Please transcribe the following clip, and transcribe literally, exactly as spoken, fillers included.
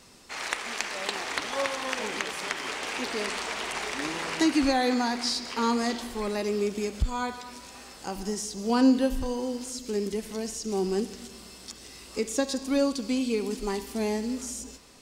Thank you. Thank you very much, Ahmed, for letting me be a part of this wonderful, splendiferous moment. It's such a thrill to be here with my friends